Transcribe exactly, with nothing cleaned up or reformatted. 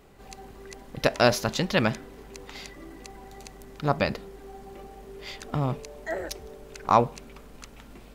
Uite, ăsta ce-mi trebuie? La bed. Ah. Au.